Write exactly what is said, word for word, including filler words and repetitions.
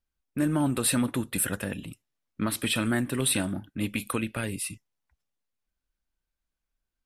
Nel mondo siamo tutti fratelli, ma specialmente lo siamo nei piccoli paesi.